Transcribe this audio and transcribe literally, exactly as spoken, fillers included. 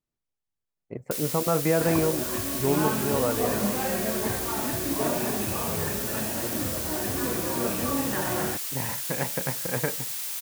İnsa- İnsanlar bir yerden yol, yolunu buluyorlar ya.